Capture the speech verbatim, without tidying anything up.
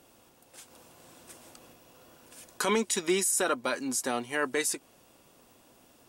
Coming to these set of buttons down here, basic